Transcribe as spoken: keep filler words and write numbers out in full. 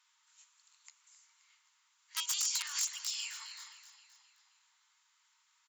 Найди сериал с Нагиевым.